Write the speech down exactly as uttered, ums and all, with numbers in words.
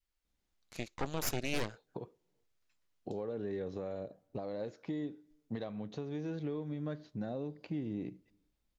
¿Qué, cómo sería? Oh, órale, o sea, la verdad es que, mira, muchas veces luego me he imaginado que,